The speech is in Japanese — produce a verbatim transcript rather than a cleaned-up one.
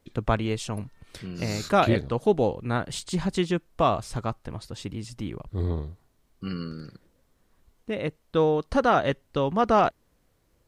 とバリエーション、うんえー、が、えっと、ほぼな ななじゅうはちじゅっパーセント 下がってますとシリーズ D は、うんうん、でえっとただえっとまだ